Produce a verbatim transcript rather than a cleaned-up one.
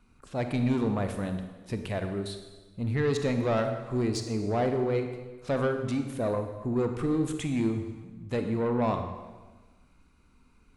"Like a noodle, my friend," said Caderousse. "And here is Danglars, who is a wide-awake, clever, deep fellow, who will prove to you that you are wrong."